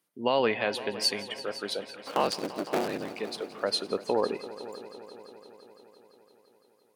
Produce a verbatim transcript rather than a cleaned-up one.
Lolly has been seen to represent a positive rebellion against oppressive authority.